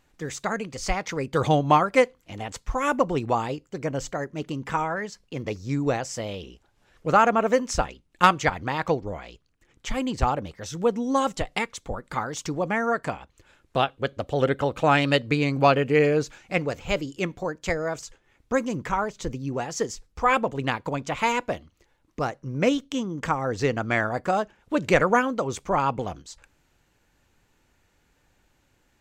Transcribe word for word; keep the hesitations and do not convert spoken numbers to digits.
They're starting to saturate their home market, and that's probably why they're going to start making cars in the U S A. With Automotive Insight, I'm John McElroy. Chinese automakers would love to export cars to America, but with the political climate being what it is, and with heavy import tariffs, bringing cars to the U S is probably not going to happen. But making cars in America would get around those problems.